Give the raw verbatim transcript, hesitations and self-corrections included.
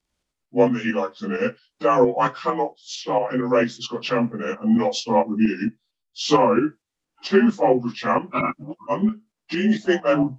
one that he likes in it. Daryl, I cannot start in a race that's got Champ in it and not start with you. So, twofold with Champ. One, do you think they will